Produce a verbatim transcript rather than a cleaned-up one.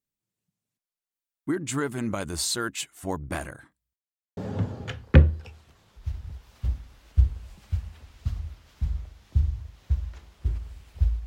We're driven by the search for better.